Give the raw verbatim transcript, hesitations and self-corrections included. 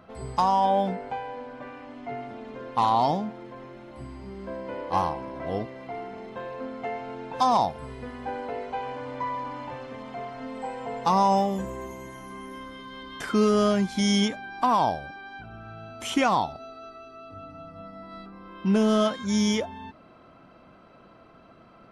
嗷嗷嗷嗷嗷，特一嗷跳，呢一